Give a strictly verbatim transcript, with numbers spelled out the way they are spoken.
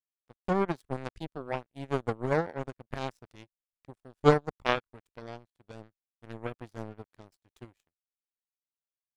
The third is when the people want either the will or the capacity to fulfill the part which belongs to them in a representative constitution.